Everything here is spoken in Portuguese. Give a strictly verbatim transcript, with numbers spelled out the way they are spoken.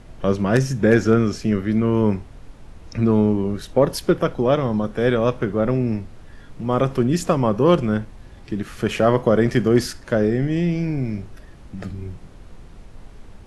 faz mais de dez anos, assim, eu vi no, no Esporte Espetacular uma matéria lá, pegaram um, um maratonista amador, né, que ele fechava quarenta e dois quilômetros em